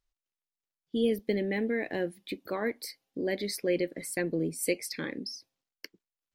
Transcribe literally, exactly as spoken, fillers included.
He has been a member of Gujarat Legislative Assembly six times.